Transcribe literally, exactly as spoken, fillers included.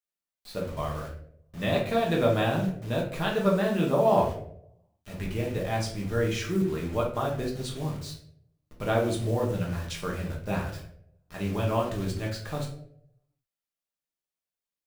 said the barber. "Not kind of a man, not kind of a man at all," and began to ask me very shrewdly what my business was. But I was more than a match for him at that, and he went on to his next customer.